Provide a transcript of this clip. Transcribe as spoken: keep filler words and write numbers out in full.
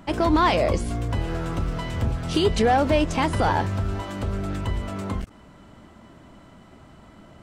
Michael Myers. He drove a Tesla.